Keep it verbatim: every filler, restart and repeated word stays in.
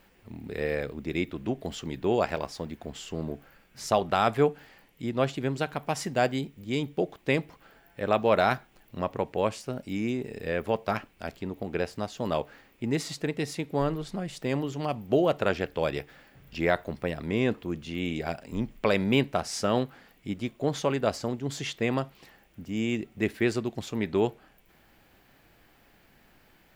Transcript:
é, o direito do consumidor, a relação de consumo saudável, e nós tivemos a capacidade de, em pouco tempo, elaborar uma proposta e é, votar aqui no Congresso Nacional. E nesses trinta e cinco anos nós temos uma boa trajetória de acompanhamento, de implementação e de consolidação de um sistema de defesa do consumidor